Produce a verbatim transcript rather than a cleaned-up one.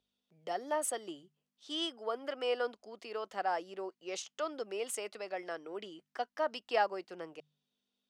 ಡಲ್ಲಾಸಲ್ಲಿ ಹೀಗ್ ಒಂದ್ರ ಮೇಲೊಂದ್ ಕೂತಿರೋ ಥರ ಇರೋ ಎಷ್ಟೊಂದ್ ಮೇಲ್ಸೇತುವೆಗಳ್ನ ನೋಡಿ ಕಕ್ಕಾಬಿಕ್ಕಿ ಆಗೋಯ್ತು ನಂಗೆ.